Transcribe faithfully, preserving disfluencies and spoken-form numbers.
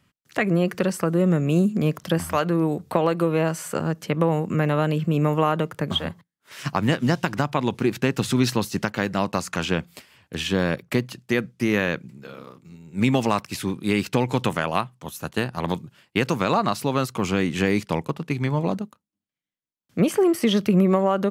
Tak niektoré sledujeme my, niektoré sledujú kolegovia z tebou menovaných mimovládok, takže... A mňa, mňa tak napadlo pri, v tejto súvislosti taká jedna otázka, že, že keď tie, tie mimovládky sú, je ich toľkoto veľa v podstate, alebo je to veľa na Slovensku, že, že je ich toľkoto tých mimovládok? Myslím si, že tých mimovládok